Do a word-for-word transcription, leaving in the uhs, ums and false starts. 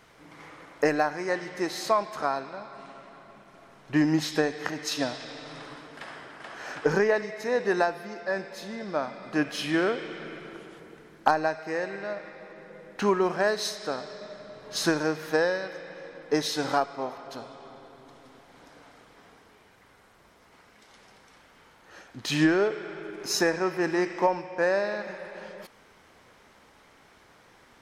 est la réalité centrale du mystère chrétien. Réalité de la vie intime de Dieu à laquelle tout le reste se réfère et se rapporte. Dieu s'est révélé comme Père